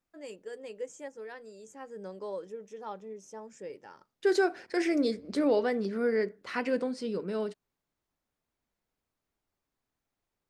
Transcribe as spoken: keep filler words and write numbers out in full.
哪个哪个线索让你一下子能够就是知道这是香水的？就就就是你，就是我问你，就是它这个东西有没有